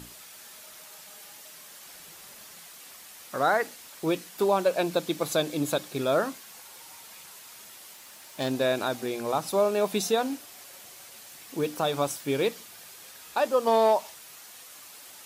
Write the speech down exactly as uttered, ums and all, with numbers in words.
Alright, with two hundred thirty percent insect killer. And then I bring Laswell Neovision with Taiva Spirit. I don't know